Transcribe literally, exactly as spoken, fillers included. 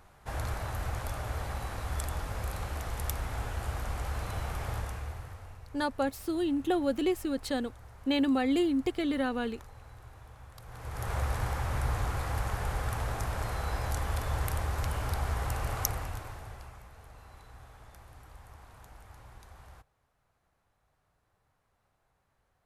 నా పర్సు ఇంట్లో వదిలేసి వచ్చాను. నేను మళ్ళీ ఇంటికెళ్ళి రావాలి.